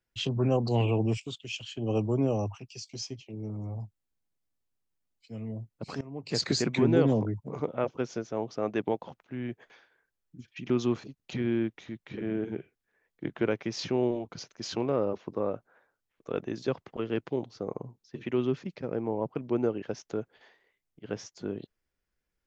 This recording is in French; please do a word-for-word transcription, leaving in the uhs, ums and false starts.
Chercher le bonheur dans ce genre de choses que chercher le vrai bonheur. Après, qu'est-ce que c'est que, euh, finalement? Après, Finalement, qu'est-ce qu'est-ce que que c'est le que le bonheur, bonheur? du coup? Après, c'est c'est un, c'est un débat encore plus philosophique que, que, que, que, que la question, que cette question-là. Il faudra, faudra des heures pour y répondre. C'est un- c'est philosophique carrément. Après, le bonheur, il reste, il reste,